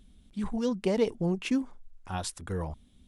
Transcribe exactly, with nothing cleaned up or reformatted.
You will get it, won't you?" asked the girl.